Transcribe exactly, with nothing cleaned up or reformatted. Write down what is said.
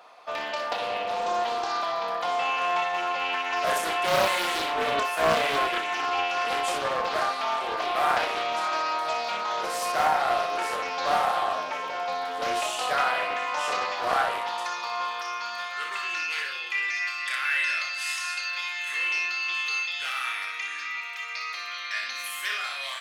As the day will fade into a wrathful light, the stars above will shine so bright. The moon will guide us through the dark and fill our